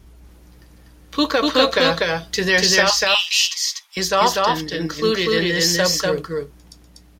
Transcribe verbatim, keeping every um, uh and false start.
Puka Puka, Puka to their, to their southeast is often, is often included, included in this subgroup. subgroup.